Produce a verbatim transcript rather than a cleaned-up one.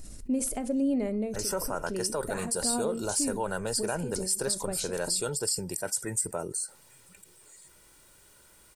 Això fa d'aquesta organització la segona més gran de les tres confederacions de sindicats principals.